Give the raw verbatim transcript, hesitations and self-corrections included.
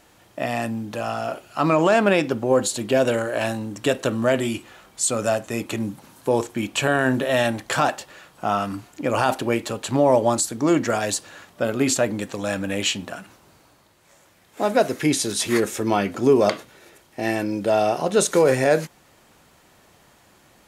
And uh, I'm going to laminate the boards together and get them ready so that they can both be turned and cut. Um, it'll have to wait till tomorrow once the glue dries, but at least I can get the lamination done. Well, I've got the pieces here for my glue up, and uh, I'll just go ahead